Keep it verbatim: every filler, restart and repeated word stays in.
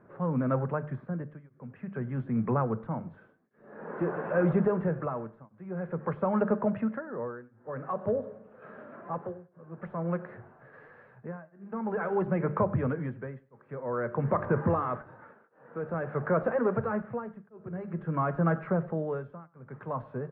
phone, and I would like to send it to your computer using blauwe tand. You, uh, you don't have blauwe tand. Do you have a persoonlijke computer or or an Apple? Apple, persoonlijk. Yeah, normally I always make a copy on a U S B-stokje or a compacte plaat, but I forgot. So anyway, but I fly to Copenhagen tonight and I travel uh, zakelijke klasse.